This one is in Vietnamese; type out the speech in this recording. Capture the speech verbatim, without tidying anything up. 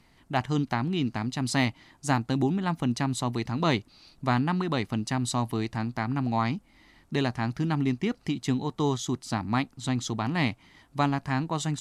đạt hơn tám nghìn tám trăm xe, giảm tới bốn mươi lăm phần trăm so với tháng bảy và năm mươi bảy phần trăm so với tháng tám năm ngoái. Đây là tháng thứ năm liên tiếp thị trường ô tô sụt giảm mạnh doanh số bán lẻ và là tháng có doanh